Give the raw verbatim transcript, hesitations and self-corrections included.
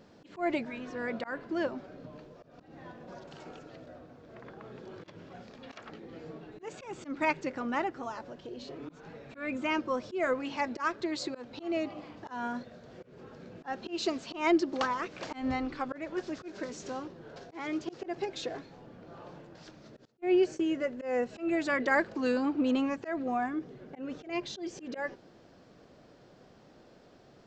Four degrees or a dark blue. This has some practical medical applications. For example, here we have doctors who have painted uh, a patient's hand black and then covered it with liquid crystal and taken a picture. Here you see that the fingers are dark blue, meaning that they're warm, and we can actually see dark